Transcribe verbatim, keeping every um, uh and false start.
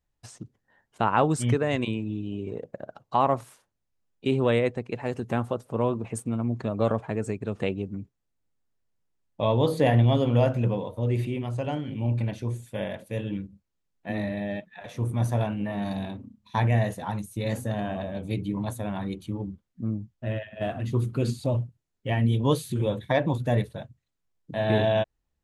نفسي. فعاوز كده مم. يعني اعرف ايه هواياتك، ايه الحاجات اللي بتعملها في وقت فراغ، بحيث ان انا ممكن اجرب حاجه زي كده وتعجبني. هو بص، يعني معظم الوقت اللي ببقى فاضي فيه مثلا ممكن اشوف آه، فيلم، مم. آه، اشوف مثلا آه، حاجة عن السياسة، فيديو مثلا على اليوتيوب، مم. آه، اشوف قصة. يعني بص، بيبقى في حاجات مختلفة. اوكي.